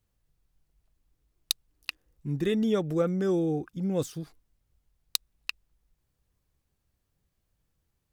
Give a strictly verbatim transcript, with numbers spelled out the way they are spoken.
Ndre ni yabuam meo inuasu.